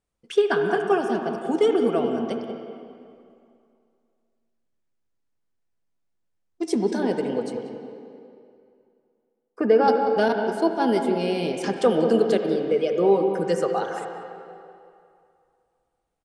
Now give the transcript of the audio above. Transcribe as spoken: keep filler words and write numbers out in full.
피해가 안 갈 거라고 생각하는데 고대로 돌아오는데? 그치 못하는 애들인 거지. 그 내가 나 수업하는 애 중에 사 점 오 등급짜리 있는데 야 너 교대 써봐.